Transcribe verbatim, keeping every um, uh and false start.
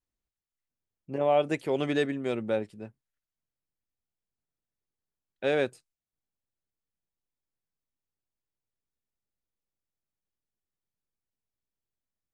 Ne vardı ki onu bile bilmiyorum belki de. Evet.